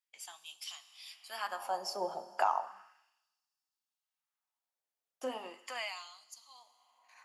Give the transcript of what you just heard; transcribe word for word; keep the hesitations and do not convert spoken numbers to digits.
上面看，所以他的分数很高。对对啊，之后